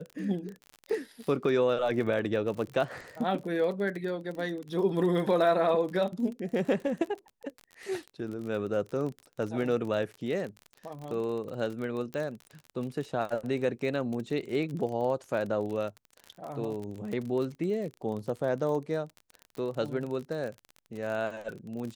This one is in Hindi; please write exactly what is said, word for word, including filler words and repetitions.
और कोई और आके बैठ गया होगा पक्का। हाँ कोई और बैठ गया होगा भाई, जो उम्र में पढ़ा रहा होगा। चलो मैं बताता हूँ। हाँ हस्बैंड और वाइफ की है। हाँ हाँ तो हस्बैंड बोलता है तुमसे शादी करके ना मुझे एक बहुत फायदा हुआ। हाँ तो हाँ वाइफ बोलती है कौन सा फायदा हो गया। तो हस्बैंड हम्म, बोलता है यार मुझे